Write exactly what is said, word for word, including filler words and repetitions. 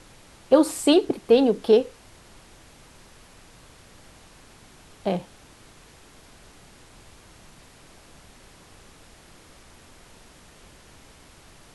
Eu sempre tenho que. É.